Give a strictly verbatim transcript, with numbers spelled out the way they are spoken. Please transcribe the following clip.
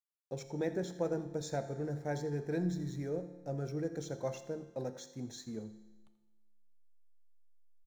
Els cometes poden passar per una fase de transició a mesura que s'acosten a l'extinció.